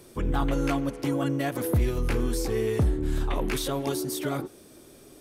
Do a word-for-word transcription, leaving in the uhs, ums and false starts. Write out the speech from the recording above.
When I'm alone with you I never feel lucid. I wish I wasn't struck